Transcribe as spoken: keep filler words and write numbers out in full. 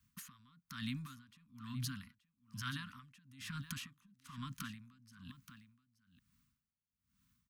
फामाद तालीमबाजाचें उलोवप जालें जाल्यार आमच्या देशांत तशे खूब फामाद तालीमबाज जाल्ले